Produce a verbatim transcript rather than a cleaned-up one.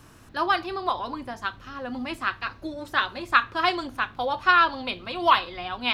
แล้ววันที่มึงบอกว่ามึงจะซักผ้าแล้วมึงไม่ซักอะกูอุตส่าห์ไม่ซักเพื่อให้มึงซักเพราะว่าผ้ามึงเหม็นไม่ไหวแล้วไง